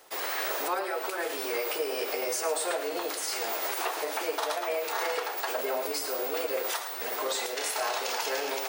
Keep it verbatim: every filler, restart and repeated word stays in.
Voglio ancora dire che eh, siamo solo all'inizio, perché chiaramente l'abbiamo visto venire nel corso dell'estate, ma chiaramente